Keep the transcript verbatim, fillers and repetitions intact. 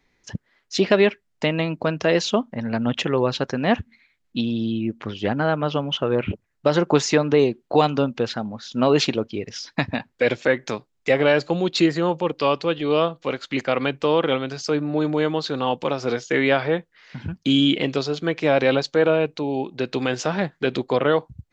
Sí, Javier, ten en cuenta eso, en la noche lo vas a tener y pues ya nada más vamos a ver. Va a ser cuestión de cuándo empezamos, no de si lo quieres. Perfecto. Te agradezco muchísimo por toda tu ayuda, por explicarme todo. Realmente estoy muy, muy emocionado por hacer este viaje y entonces me quedaré a la espera de tu, de tu mensaje, de tu correo.